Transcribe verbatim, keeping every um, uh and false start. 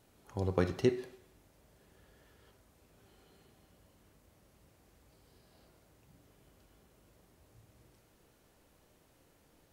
Followed by the tip.